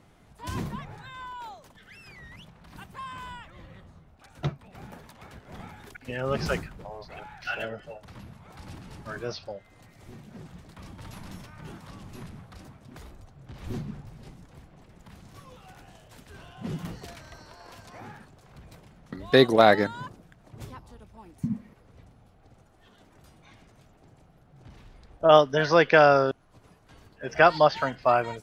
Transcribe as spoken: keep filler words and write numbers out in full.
Yeah, it looks like Kamal's not ever full. Or it is full. Big wagon. Well, there's like a. It's got mustering five and